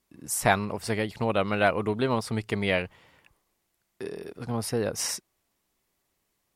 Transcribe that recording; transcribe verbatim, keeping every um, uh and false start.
sen och försöka knåda med det där. Och då blir man så mycket mer, eh, vad kan man säga, s-